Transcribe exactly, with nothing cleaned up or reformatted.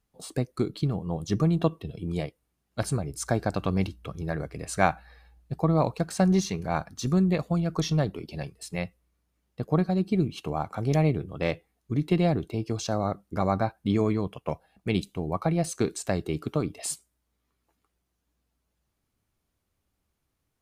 スペック、機能の自分にとっての意味合い、つまり使い方とメリットになるわけですが、これはお客さん自身が自分で翻訳しないといけないんですね。で、これができる人は限られるので、売り手である提供者側が利用用途とメリットを分かりやすく伝えていくといいです。